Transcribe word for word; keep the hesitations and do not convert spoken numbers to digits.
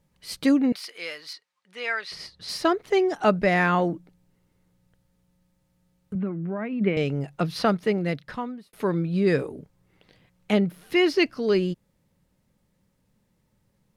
students is there's something about the writing of something that comes from you and physically